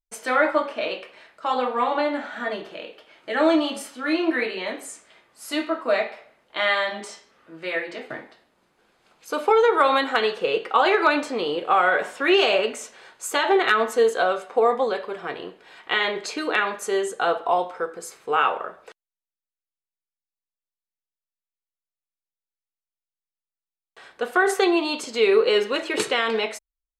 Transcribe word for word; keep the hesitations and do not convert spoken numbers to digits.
historical cake called a Roman honey cake. It only needs three ingredients, super quick and very different. So for the Roman honey cake, all you're going to need are three eggs, seven ounces of pourable liquid honey, and two ounces of all-purpose flour. The first thing you need to do is, with your stand mixer,